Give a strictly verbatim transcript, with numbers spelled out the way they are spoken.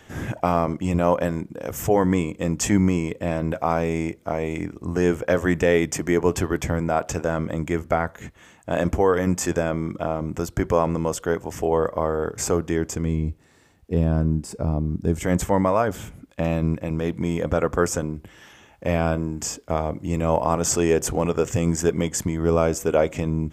Um, you know, and for me and to me, and I I live every day to be able to return that to them and give back uh, and pour into them. Um, those people I'm the most grateful for are so dear to me, and um, they've transformed my life and and made me a better person. And um, you know, honestly, it's one of the things that makes me realize that I can